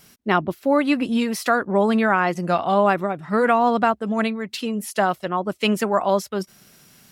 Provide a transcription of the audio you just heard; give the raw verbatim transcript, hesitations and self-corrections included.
Now, before you you start rolling your eyes and go, oh, I've, I've heard all about the morning routine stuff and all the things that we're all supposed to